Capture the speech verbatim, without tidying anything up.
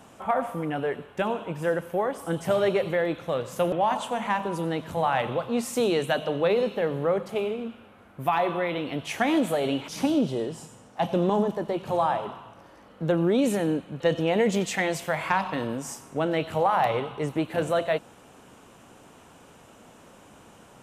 apart from another, don't exert a force until they get very close. So watch what happens when they collide. What you see is that the way that they're rotating, vibrating, and translating changes at the moment that they collide. The reason that the energy transfer happens when they collide is because, like I